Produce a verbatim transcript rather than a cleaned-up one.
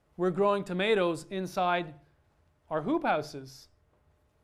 we're growing tomatoes inside our hoop houses.